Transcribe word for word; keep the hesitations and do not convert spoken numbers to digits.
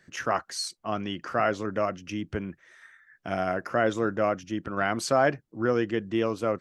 trucks on the Chrysler, Dodge, Jeep, and uh, Chrysler, Dodge, Jeep, and Ram side. Really good deals out